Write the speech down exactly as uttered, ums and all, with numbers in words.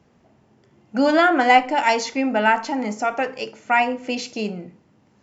Gula Melaka Ice Cream belacan and salted egg fried fish skin